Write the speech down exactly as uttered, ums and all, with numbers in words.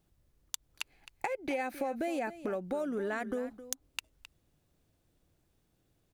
Eɖe afɔ be yeakplɔ bɔlu la ɖo.